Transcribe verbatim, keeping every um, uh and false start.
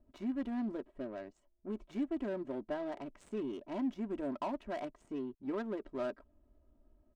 Juvederm Lip Fillers. With Juvederm Volbella X C and Juvederm Ultra X C, your lip look